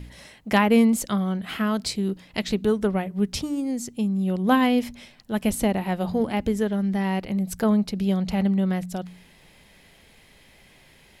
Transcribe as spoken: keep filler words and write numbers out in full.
guidance on how to actually build the right routines in your life. Like I said, I have a whole episode on that, and it's going to be on tandem nomads dot com.